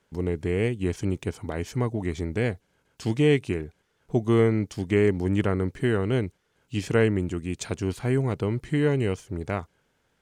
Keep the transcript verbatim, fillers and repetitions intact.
문에 대해 예수님께서 말씀하고 계신데 두 개의 길 혹은 두 개의 문이라는 표현은 이스라엘 민족이 자주 사용하던 표현이었습니다.